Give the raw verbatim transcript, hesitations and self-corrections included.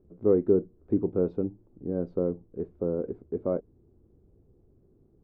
very good people person. Yeah, so if uh, if if I